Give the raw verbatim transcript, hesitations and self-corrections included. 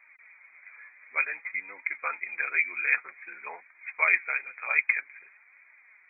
Valentino gewann in der regulären Saison zwei seiner drei Kämpfe.